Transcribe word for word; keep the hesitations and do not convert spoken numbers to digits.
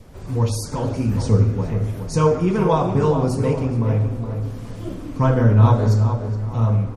more skulky sort of way. So even while Bill was making my primary novels, um,